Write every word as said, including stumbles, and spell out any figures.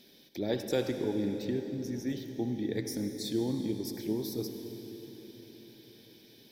Gleichzeitig orientierten sie sich um die Exemtion ihres Klosters